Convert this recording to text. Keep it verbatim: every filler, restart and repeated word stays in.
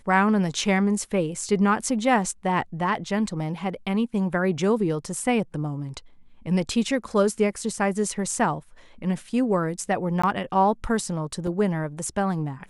frown on the chairman's face did not suggest that that gentleman had anything very jovial to say at the moment, and the teacher closed the exercises herself in a few words that were not at all personal to the winner of the spelling match.